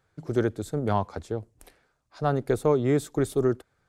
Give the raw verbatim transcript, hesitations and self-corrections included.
구절의 뜻은 명확하지요. 하나님께서 예수 그리스도를